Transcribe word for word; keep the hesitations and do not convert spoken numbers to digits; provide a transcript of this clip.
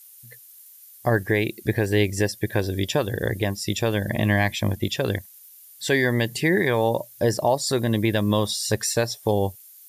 are great because they exist because of each other, or against each other, or interaction with each other. So your material is also going to be the most successful